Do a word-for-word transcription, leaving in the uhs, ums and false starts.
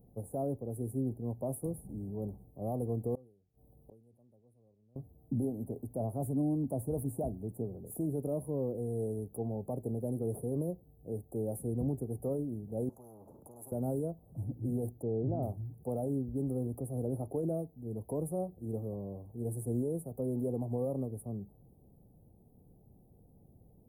los llaves, por así decir, los primeros pasos, y bueno, a darle con todo, que hoy no hay tanta cosa para aprender. Bien, y, te, y trabajás en un taller oficial de Chevrolet. Sí, yo trabajo eh, como parte mecánico de G M, este, hace no mucho que estoy, y de ahí puedo conocer a Nadia, y este, y nada, por ahí viendo cosas de la vieja escuela, de los Corsa, y los, y los S diez, hasta hoy en día lo más moderno, que son